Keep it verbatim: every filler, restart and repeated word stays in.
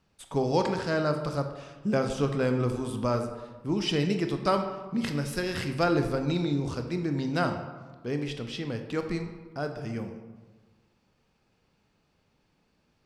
זכורות לחייל האבטחת להרשות להם לבוז בז, והוא שהעניק את אותם מכנסי רכיבה לבנים מיוחדים במינם, בהם משתמשים האתיופים עד היום.